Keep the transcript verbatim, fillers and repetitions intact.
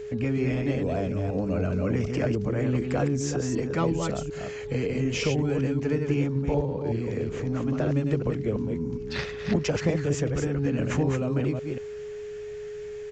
que viene, bueno, uno la molestia que por ahí le calza, le causa eh, el show del entretiempo, eh, fundamentalmente porque mucha gente se prende en el fútbol americano.